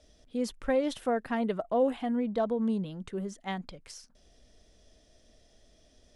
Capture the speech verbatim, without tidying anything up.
He is praised for a kind of O. Henry double meaning to his antics.